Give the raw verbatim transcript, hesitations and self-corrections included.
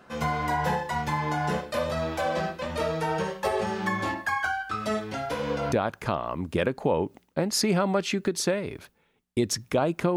Dot com, get a quote, and see how much you could save. It's Geico